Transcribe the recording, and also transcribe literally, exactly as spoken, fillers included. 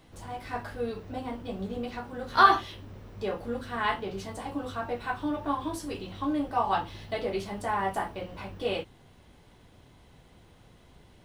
ใช่ค่ะคือไม่งั้นอย่างนี้ดีไหมคะคุณลูกค้าเดี๋ยวคุณลูกค้าเดี๋ยวดิฉันจะให้คุณลูกค้าไปพักห้องรับรองห้องสวีทอีกห้องนึงก่อนแล้วเดี๋ยวดิฉันจะจัดเป็นแพ็กเกจ